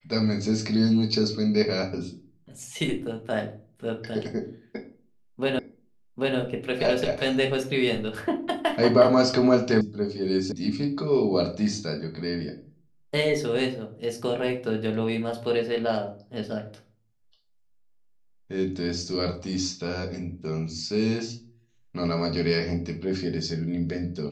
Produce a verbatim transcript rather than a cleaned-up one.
También se escriben muchas pendejadas. Sí, total, total. Bueno, bueno, que prefiero ser pendejo escribiendo. Ahí va más como el tema. ¿Prefieres científico o artista? Yo creería. Eso, eso, es correcto. Yo lo vi más por ese lado. Exacto. Entonces, tu artista, entonces, no, la mayoría de gente prefiere ser un inventor.